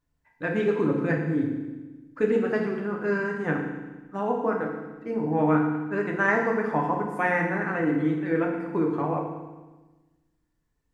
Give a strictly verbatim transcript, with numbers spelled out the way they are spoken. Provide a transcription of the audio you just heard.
แล้วพี่ก็คุยกับเพื่อนพี่เพื่อนพี่มันก็อยู่ที่ว่าเออเนี่ยเราก็ควรแบบที่ผมบอกว่าเออเดี๋ยวนายก็ควรไปขอเขาเป็นแฟนนะอะไรอย่างนี้เออแล้วพี่ก็คุยกับเขาอ่ะ